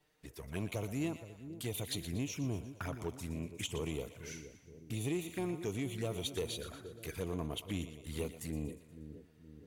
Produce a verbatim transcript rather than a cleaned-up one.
Πετρωμένη καρδία, και θα ξεκινήσουμε από την ιστορία τους. Ιδρύθηκαν το δύο χιλιάδες τέσσερα και θέλω να μας πει για την